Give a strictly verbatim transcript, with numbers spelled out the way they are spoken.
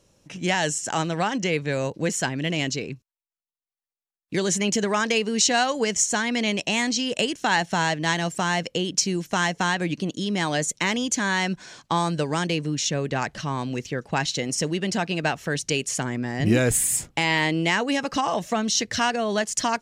Yes, on The Rendezvous with Simon and Angie. You're listening to The Rendezvous Show with Simon and Angie, eight five five, nine oh five, eight two five five, or you can email us anytime on the rendezvous show dot com with your questions. So we've been talking about first dates, Simon. Yes. And now we have a call from Chicago. Let's talk